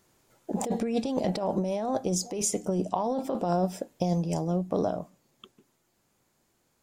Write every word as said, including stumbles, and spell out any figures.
The breeding adult male is basically olive above and yellow below.